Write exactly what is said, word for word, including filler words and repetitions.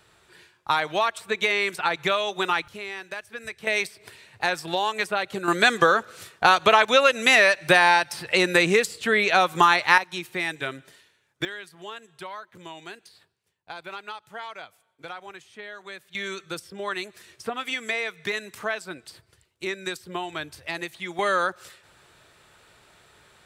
I watch the games. I go when I can. That's been the case as long as I can remember. Uh, but I will admit that in the history of my Aggie fandom, there is one dark moment uh, that I'm not proud of, that I want to share with you this morning. Some of you may have been present in this moment, and if you were,